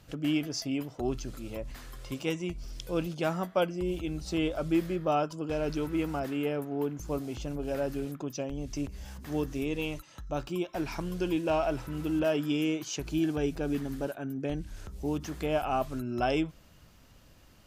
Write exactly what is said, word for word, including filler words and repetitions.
भी रिसीव हो चुकी है, ठीक है जी। और यहाँ पर जी इनसे अभी भी बात वगैरह जो भी हमारी है वो इन्फॉर्मेशन वगैरह जो इनको चाहिए थी वो दे रहे हैं। बाकी अल्हम्दुलिल्लाह अल्हम्दुलिल्लाह ये शकील भाई का भी नंबर अनबैन हो चुका है। आप लाइव